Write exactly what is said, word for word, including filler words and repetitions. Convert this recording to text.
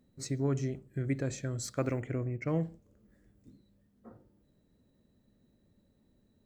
W Łodzi wita się z kadrą kierowniczą.